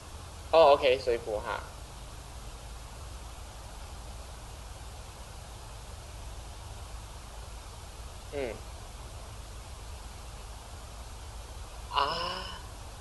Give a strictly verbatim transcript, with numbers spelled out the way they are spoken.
哦 ，OK， 水果哈。嗯。啊，